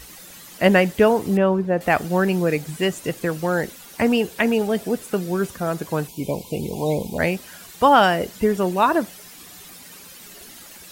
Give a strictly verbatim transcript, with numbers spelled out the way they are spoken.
And I don't know that that warning would exist if there weren't. I mean, I mean, like, what's the worst consequence if you don't clean your room, right? But there's a lot of